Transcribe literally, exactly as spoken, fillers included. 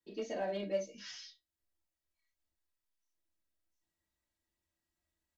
Hay que cerrar mil veces.